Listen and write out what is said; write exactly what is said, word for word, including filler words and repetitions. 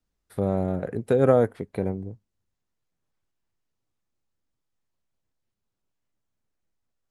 فانت ايه رأيك في الكلام ده؟